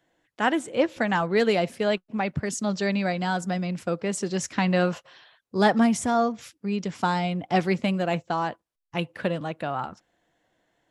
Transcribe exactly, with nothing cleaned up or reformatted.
that is it for now. Really, I feel like my personal journey right now is my main focus, to just kind of let myself redefine everything that I thought I couldn't let go of.